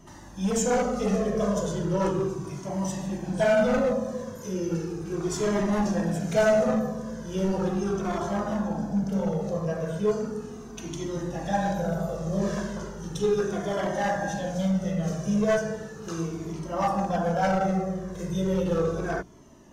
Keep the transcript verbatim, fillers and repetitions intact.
Y eso es lo que estamos haciendo hoy. Estamos ejecutando eh, lo que se ha venido planificando y hemos venido trabajando en conjunto con la región, que quiero destacar el trabajo de hoy, y quiero destacar acá, especialmente en Artigas, eh, el trabajo invalorable que tiene la doctora